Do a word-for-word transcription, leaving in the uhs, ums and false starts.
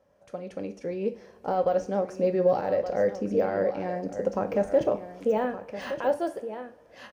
twenty twenty-three, uh, let us know, because maybe we'll add it to our T B R and to the podcast schedule. Yeah. I was supposed to, yeah.